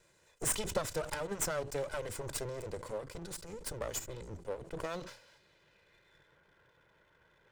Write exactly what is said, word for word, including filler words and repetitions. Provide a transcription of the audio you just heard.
Es gibt auf der einen Seite eine funktionierende Korkindustrie, zum Beispiel in Portugal.